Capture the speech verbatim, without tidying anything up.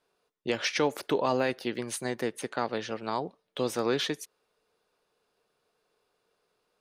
Якщо в туалеті він знайде цікавий журнал, то залишиться